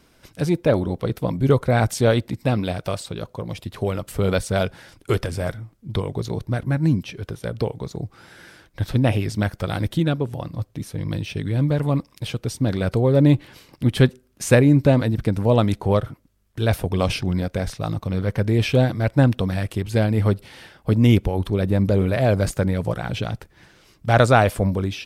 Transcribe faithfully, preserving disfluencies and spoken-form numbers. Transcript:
Ez itt Európa, itt van bürokrácia, itt, itt nem lehet az, hogy akkor most így holnap fölveszel ötezer dolgozót, mert, mert nincs ötezer dolgozó. Tehát, hogy nehéz megtalálni. Kínában van, ott iszonyú mennyiségű ember van, és ott ezt meg lehet oldani. Úgyhogy szerintem egyébként valamikor le fog lassulni a Teslának a növekedése, mert nem tudom elképzelni, hogy, hogy népautó legyen belőle, elveszteni a varázsát. Bár az iPhone-ból is